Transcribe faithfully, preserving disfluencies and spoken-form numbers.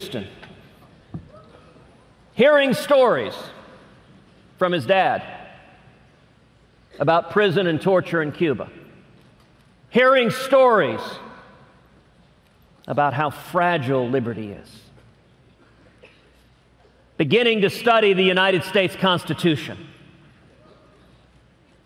Houston, hearing stories from his dad about prison and torture in Cuba, hearing stories about how fragile liberty is, beginning to study the United States Constitution,